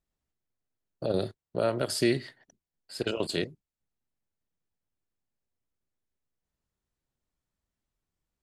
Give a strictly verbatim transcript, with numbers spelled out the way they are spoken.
Euh, bah, merci, c'est gentil.